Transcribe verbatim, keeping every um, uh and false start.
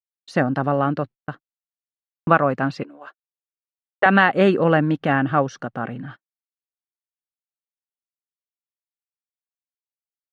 Se on tavallaan totta. Varoitan sinua. Tämä ei ole mikään hauska tarina.